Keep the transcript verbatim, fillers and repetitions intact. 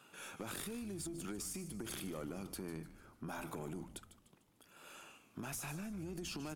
و خیلی زود رسید به خیالات مرگ‌آلود. مثلا یادش اومد